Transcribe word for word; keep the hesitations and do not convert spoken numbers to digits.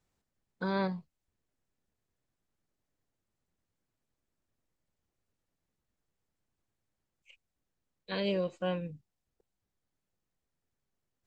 امم. ايوه فاهم.